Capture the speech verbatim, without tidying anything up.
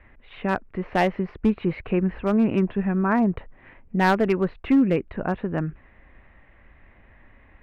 Sharp, decisive speeches came thronging into her mind, now that it was too late to utter them.